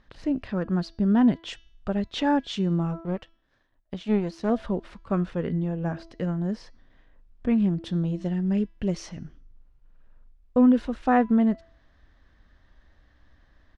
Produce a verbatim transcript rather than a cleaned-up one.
Think how it must be managed, but I charge you, Margaret, as you yourself hope for comfort in your last illness, bring him to me that I may bless him. Only for five minutes.